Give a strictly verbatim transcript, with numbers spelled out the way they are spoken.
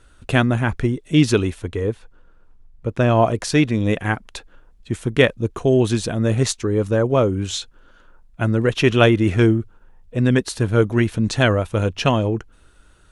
can the happy easily forgive, but they are exceedingly apt to forget the causes and the history of their woes, and the wretched lady who, in the midst of her grief and terror for her child,